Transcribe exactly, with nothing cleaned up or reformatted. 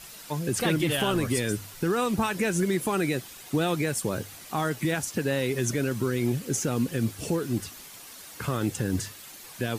It's, it's going to be fun again. The Relevant Podcast is going to be fun again. Well, guess what? Our guest today is going to bring some important content that